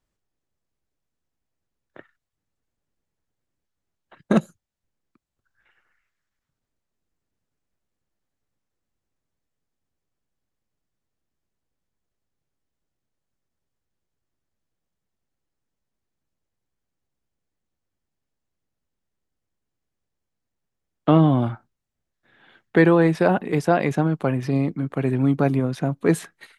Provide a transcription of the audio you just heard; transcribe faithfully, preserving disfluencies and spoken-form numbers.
Ah, pero esa, esa, esa me parece, me parece muy valiosa. Pues